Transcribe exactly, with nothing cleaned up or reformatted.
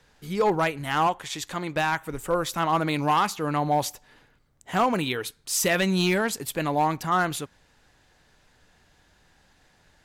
heel right now because she's coming back for the first time on the main roster in almost how many years? Seven years? It's been a long time. So